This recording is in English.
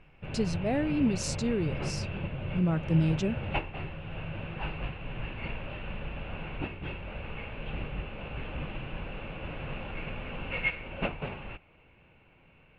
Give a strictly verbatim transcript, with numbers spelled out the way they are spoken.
"'Tis very mysterious," remarked the Major.